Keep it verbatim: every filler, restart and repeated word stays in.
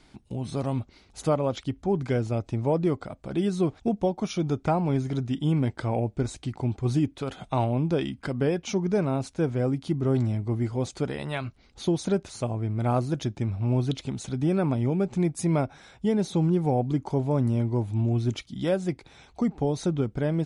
uzorom. Stvaralački put ga je zatim vodio ka Parizu u pokušaju da tamo izgradi ime kao operski kompozitor, a onda i ka Beču gde nastaje veliki broj njegovih ostvarenja. Susret sa ovim različitim muzičkim sredinama i umetnicima je nesumnjivo oblikovao njegov muzički jezik koji posjeduje premis